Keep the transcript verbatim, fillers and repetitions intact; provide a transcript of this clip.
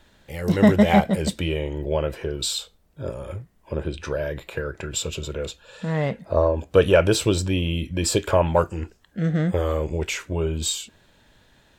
And I remember that as being one of his uh, one of his drag characters, such as it is. Right. Um, but yeah, this was the the sitcom Martin, mm-hmm. uh, which was